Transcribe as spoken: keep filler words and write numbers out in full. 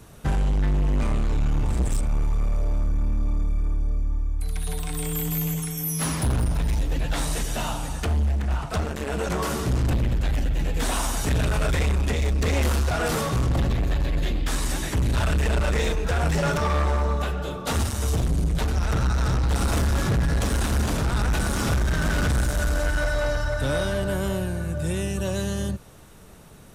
Ta-na,